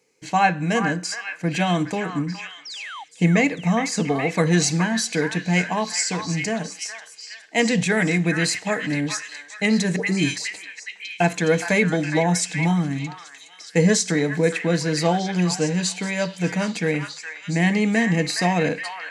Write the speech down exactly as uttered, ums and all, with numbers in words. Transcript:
Five minutes for John Thornton. He made it possible for his master to pay off certain debts and to journey with his partners into the East after a fabled lost mine, the history of which was as old as the history of the country. Many men had sought it,